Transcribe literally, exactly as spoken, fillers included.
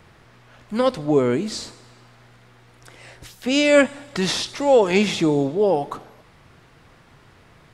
not worries. Fear destroys your walk